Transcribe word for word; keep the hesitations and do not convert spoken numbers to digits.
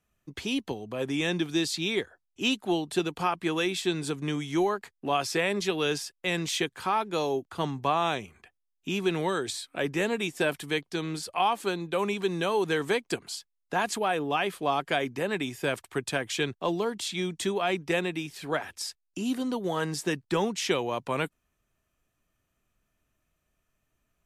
people by the end of this year, equal to the populations of New York, Los Angeles, and Chicago combined. Even worse, identity theft victims often don't even know they're victims. That's why LifeLock Identity Theft Protection alerts you to identity threats, even the ones that don't show up on a